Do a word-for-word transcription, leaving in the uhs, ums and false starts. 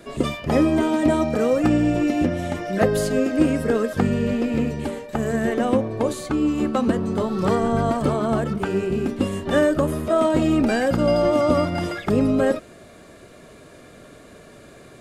Έλα ένα πρωί με ψηλή βροχή, έλα όπως είπαμε το Μάρτι, εγώ θα είμαι εδώ, είμαι